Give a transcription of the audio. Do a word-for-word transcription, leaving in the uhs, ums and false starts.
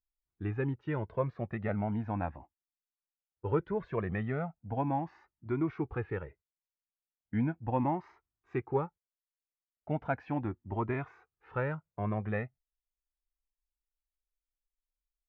Les amitiés entre hommes sont également mises en avant. Retour sur les meilleures bromances de nos shows préférés. Une bromance, c'est quoi? Contraction de brothers, frères, en anglais.